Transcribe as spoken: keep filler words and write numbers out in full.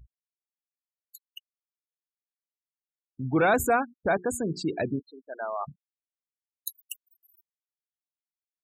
Gurasa ta kasance abincin Kanawa.